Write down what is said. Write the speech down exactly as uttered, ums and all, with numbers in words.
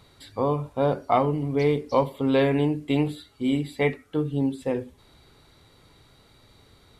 Or her own way of learning things, he said to himself.